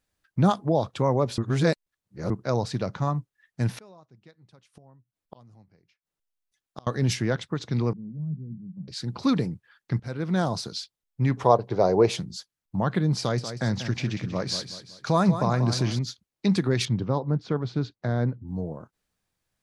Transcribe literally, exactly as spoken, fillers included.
not walk to our website, L L C dot com, and fill out the Get in Touch form on the homepage. Our industry experts can deliver a wide range of advice, including competitive analysis, new product evaluations, market insights, and, and strategic, strategic advice, advice, client buying decisions, integration development services, and more.